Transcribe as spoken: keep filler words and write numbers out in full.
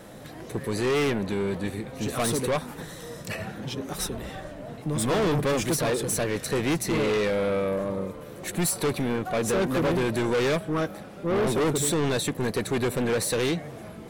proposé de, de, de faire une histoire. Je l'ai harcelé. Non, non pas, en plus, ça, ça allait très vite et euh, je sais plus c'est toi qui me parlais d'abord de, de Wire. Ouais. Ouais, en gros, tous on a su qu'on était tous les deux fans de la série.